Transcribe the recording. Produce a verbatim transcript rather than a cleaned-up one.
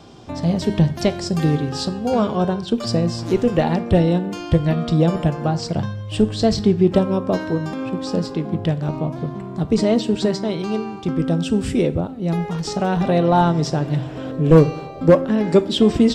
Saya sudah cek sendiri, semua orang sukses itu tidak ada yang dengan diam dan pasrah. Sukses di bidang apapun, sukses di bidang apapun. Tapi saya suksesnya ingin di bidang sufi ya Pak, yang pasrah, rela misalnya. Loh, mbok anggap sufi